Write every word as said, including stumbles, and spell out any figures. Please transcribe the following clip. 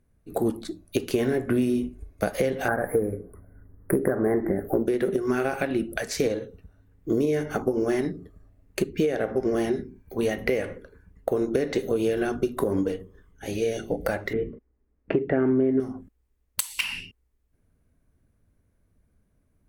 kuc i kin adwi pa L R A ki gamente obedo i maka alip acel mia abongwen ki pyera abongwen wi adek kun bedi oyelo bi kombe aye okati ki tam meno.